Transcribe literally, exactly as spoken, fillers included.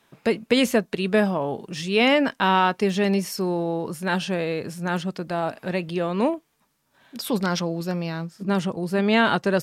päťdesiat príbehov žien a tie ženy sú z, našej, z nášho teda regiónu. Sú z nášho územia. Z nášho územia a teda